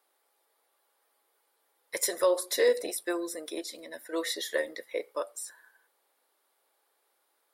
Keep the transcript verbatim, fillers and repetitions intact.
It involves two of these bulls engaging in a ferocious round of headbutts.